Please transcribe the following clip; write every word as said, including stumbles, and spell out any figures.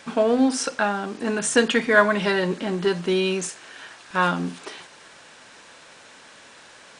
holes um, in the center here. I went ahead and, and did these. Um,